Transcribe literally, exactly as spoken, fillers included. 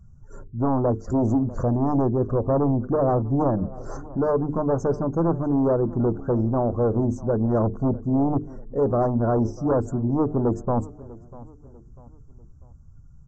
dont la crise ukrainienne et des programmes nucléaires à Vienne. Lors d'une conversation téléphonique avec le président russe Vladimir Poutine, Ebrahim Raïssi a souligné que l'expansion